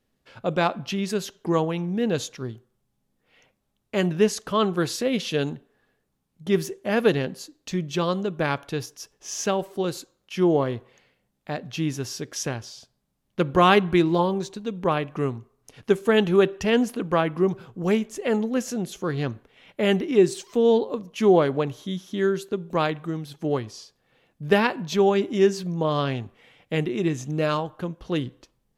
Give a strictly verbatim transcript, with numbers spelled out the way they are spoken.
about Jesus' growing ministry. And this conversation gives evidence to John the Baptist's selfless joy at Jesus' success. The bride belongs to the bridegroom. The friend who attends the bridegroom waits and listens for him and is full of joy when he hears the bridegroom's voice. That joy is mine, and it is now complete.